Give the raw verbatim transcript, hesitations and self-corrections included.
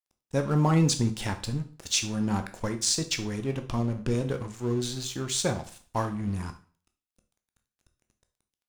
That reminds me, Captain, that you are not quite situated upon a bed of roses yourself, are you now?"